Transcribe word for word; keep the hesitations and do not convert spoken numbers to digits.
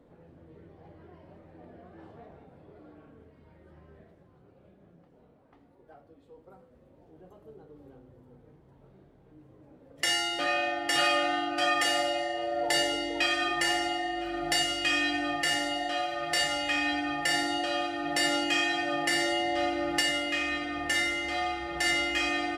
Dato di sopra. Ho già fatto il nato un grande.